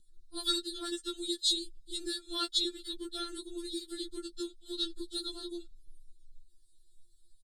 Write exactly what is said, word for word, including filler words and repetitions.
அவரது அடுத்த முயற்சி இந்த மாற்றியமைக்கப்பட்ட அணுகுமுறையை வெளிப்படுத்தும் முதல் புத்தகமாகும்.